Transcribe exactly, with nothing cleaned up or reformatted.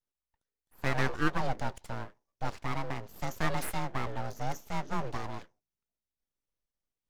سلام آقای دکتر، دختر من سه سالشه و لوزه سوم داره.